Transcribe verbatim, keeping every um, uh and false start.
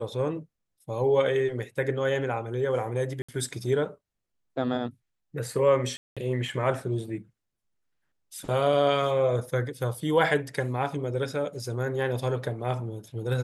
سرطان. فهو ايه محتاج ان هو يعمل عمليه، والعمليه دي بفلوس كتيره. تمام. بس هو مش ايه مش معاه الفلوس دي. ف... ف... ففي واحد كان معاه في المدرسه زمان، يعني طالب كان معاه في المدرسه